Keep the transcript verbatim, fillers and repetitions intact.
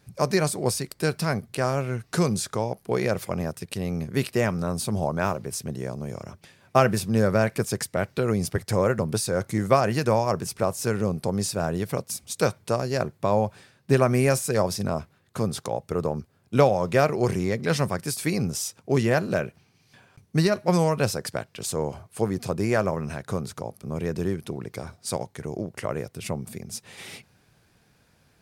ja, deras åsikter, tankar, kunskap och erfarenheter kring viktiga ämnen som har med arbetsmiljön att göra. Arbetsmiljöverkets experter och inspektörer de besöker ju varje dag arbetsplatser runt om i Sverige för att stötta, hjälpa och dela med sig av sina kunskaper och de lagar och regler som faktiskt finns och gäller. Med hjälp av några av dessa experter så får vi ta del av den här kunskapen och reder ut olika saker och oklarheter som finns.